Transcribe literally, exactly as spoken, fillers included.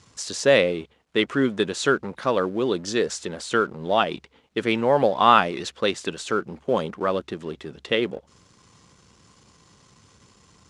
It's to say, they prove that a certain color will exist in a certain light if a normal eye is placed at a certain point relatively to the table.